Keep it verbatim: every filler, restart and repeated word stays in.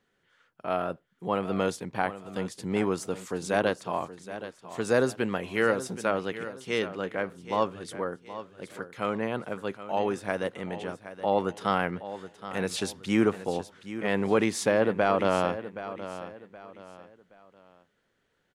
Uh, one of the most impactful things to me was the Frazetta talk. Frazetta's been my hero since I was like a kid. Like I've loved his work. Like for Conan, I've like always had that image up all the time, and it's just beautiful. And what he said about uh,